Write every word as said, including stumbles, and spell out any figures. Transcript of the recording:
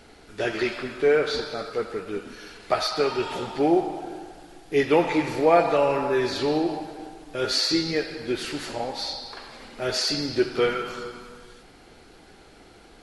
d'agriculteurs, c'est un peuple de pasteurs de troupeaux, et donc ils voient dans les eaux un signe de souffrance, un signe de peur.